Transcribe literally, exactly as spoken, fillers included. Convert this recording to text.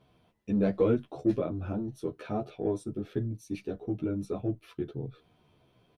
In der Goldgrube am Hang zur Karthause befindet sich der Koblenzer Hauptfriedhof.